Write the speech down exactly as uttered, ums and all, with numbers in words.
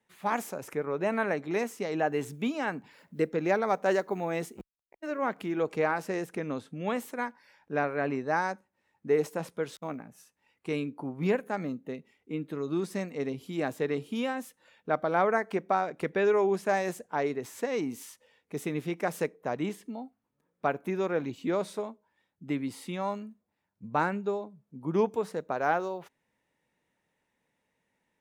farsas que rodean a la iglesia y la desvían de pelear la batalla como es. Y Pedro aquí lo que hace es que nos muestra la realidad de estas personas que encubiertamente introducen herejías. Herejías, la palabra que, que Pedro usa es aireseis, que significa sectarismo, partido religioso, división, bando, grupo separado.